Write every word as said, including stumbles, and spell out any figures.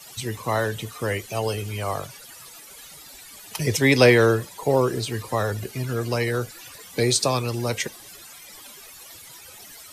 is required to create L A M E R. A three-layer core is required. The inner layer, based on electric